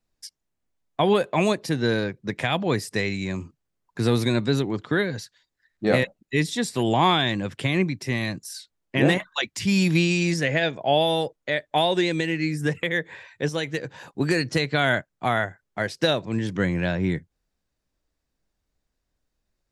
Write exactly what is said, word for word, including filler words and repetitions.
I went, I went to the, the Cowboy Stadium because I was going to visit with Chris. Yeah. It's just a line of canopy tents. And yeah. they have like T Vs. They have all all the amenities there. It's like the, we're going to take our, our, our stuff and just bring it out here.